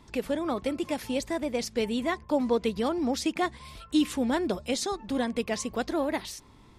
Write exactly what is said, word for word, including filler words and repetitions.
que fuera una auténtica fiesta de despedida con botellón, música y fumando, eso durante casi cuatro horas.